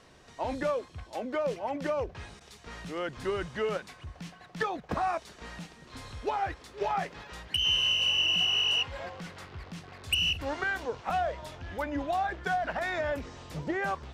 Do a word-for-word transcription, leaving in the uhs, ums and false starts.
On go, on go, on go. Good, good, good. Go, Pop. Wait, wait. Remember, hey, when you wipe that hand, give